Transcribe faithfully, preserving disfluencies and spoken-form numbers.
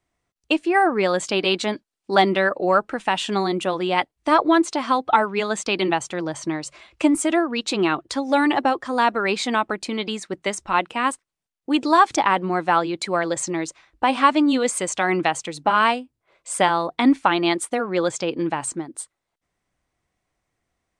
If you're a real estate agent, lender, or professional in Joliet that wants to help our real estate investor listeners, consider reaching out to learn about collaboration opportunities with this podcast. We'd love to add more value to our listeners by having you assist our investors buy, sell, and finance their real estate investments.